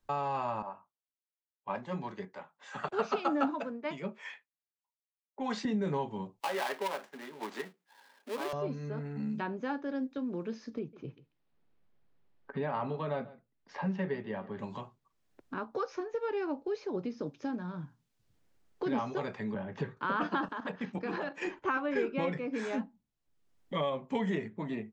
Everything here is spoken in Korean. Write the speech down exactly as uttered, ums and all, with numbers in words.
아 완전 모르겠다. 꽃이 있는 허브인데? 이거 꽃이 있는 허브. 아예 알 것 같은데 이거 뭐지? 모를 수 있어. 음, 남자들은 좀 모를 수도 있지. 그냥 아무거나 산세베리아 뭐 이런 거? 아, 꽃 산세바리아가 꽃이 어디 있어? 없잖아. 꽃 그냥 있어? 아무거나 된 거야. 아, 아니, 그 뭐야? 답을 머리, 얘기할게 그냥. 어, 포기, 포기.